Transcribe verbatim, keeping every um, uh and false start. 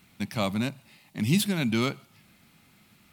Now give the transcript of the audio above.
the covenant, and he's going to do it